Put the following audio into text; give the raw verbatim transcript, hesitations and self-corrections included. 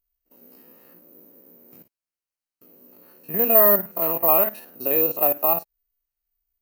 Here's our final product, Xeolis five phosphate.